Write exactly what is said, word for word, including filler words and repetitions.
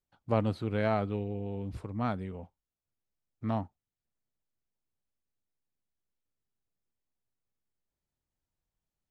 Vanno sul reato informatico? No.